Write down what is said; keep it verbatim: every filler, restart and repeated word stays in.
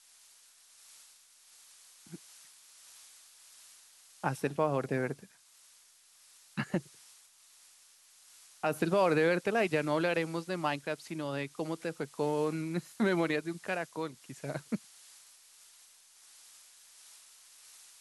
Hazte el favor de vértela. Hazte el favor de vértela y ya no hablaremos de Minecraft, sino de cómo te fue con Memorias de un Caracol, quizá.